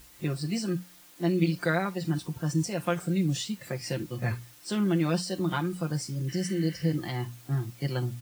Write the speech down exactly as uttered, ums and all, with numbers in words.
Jo, så ligesom man ville gøre, hvis man skulle præsentere folk for ny musik, for eksempel. Ja. Så vil man jo også sætte en ramme for dig og sige, at det er sådan lidt hen af uh, et eller andet